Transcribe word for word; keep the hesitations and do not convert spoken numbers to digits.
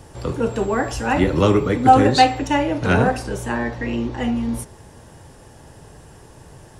Okay. With the works, right? Yeah, loaded baked potatoes. Loaded baked potato, the uh-huh. works, the sour cream, onions.